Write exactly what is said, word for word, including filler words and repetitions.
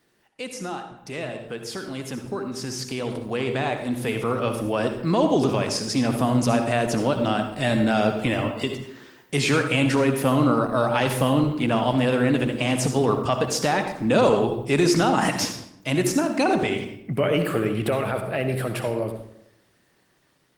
It's not dead, but certainly its importance is scaled way back in favor of what mobile devices, you know, phones, iPads, and whatnot. And, uh, you know, it is your Android phone or, or iPhone, you know, on the other end of an Ansible or Puppet stack? No, it is not. And it's not gonna be. But equally, you don't have any control of